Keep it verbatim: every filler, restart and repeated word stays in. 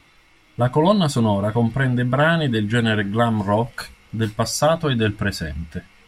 La colonna sonora comprende brani del genere glam rock del passato e del presente.